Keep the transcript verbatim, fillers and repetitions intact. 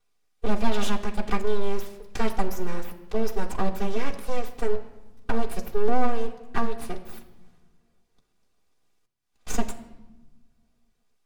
Ja wierzę, że takie pragnienie jest w każdym z nas. Uznać Ojca, jaki jestem, Ojciec mój, Ojciec. Przed